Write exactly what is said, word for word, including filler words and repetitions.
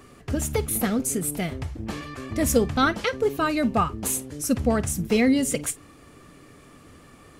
Acoustic sound system. The Sultan amplifier box supports various